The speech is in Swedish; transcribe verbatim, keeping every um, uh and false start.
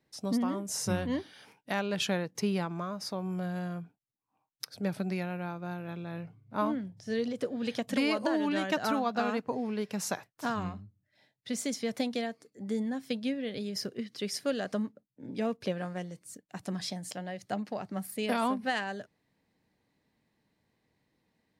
någonstans. Mm. Mm. Eller så är det ett tema som, som jag funderar över. Eller, ja. mm. Så det är lite olika trådar. Det är olika trådar ja, och det är på olika sätt. Ja. Mm. Precis, för jag tänker att dina figurer är ju så uttrycksfulla. Att de, jag upplever dem väldigt, att de har känslorna utanpå. Att man ser ja. så väl.